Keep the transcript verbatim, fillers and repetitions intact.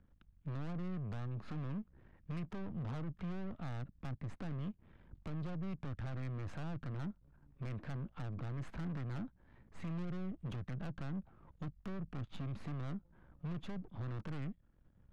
ᱱᱚᱣᱟᱨᱮ ᱵᱟᱝ ᱥᱩᱢᱩᱝ ᱱᱤᱛᱚᱜ ᱵᱷᱟᱨᱚᱛᱤᱭᱚ ᱟᱨ ᱯᱟᱠᱤᱥᱛᱟᱱᱤ ᱯᱟᱧᱡᱟᱵᱤ ᱴᱚᱴᱷᱟᱨᱮ ᱢᱮᱥᱟ ᱟᱠᱟᱱᱟ, ᱢᱮᱱᱠᱷᱟᱱ ᱟᱯᱷᱜᱟᱱᱤᱥᱛᱷᱟᱱ ᱨᱮᱱᱟᱜ ᱥᱤᱢᱟᱹᱨᱮ ᱡᱚᱴᱮᱫ ᱟᱠᱟᱱ ᱩᱛᱛᱚᱨ ᱯᱚᱪᱷᱤᱢ ᱥᱤᱢᱟᱹ ᱢᱩᱪᱟᱹᱫ ᱦᱚᱱᱚᱛ ᱨᱮ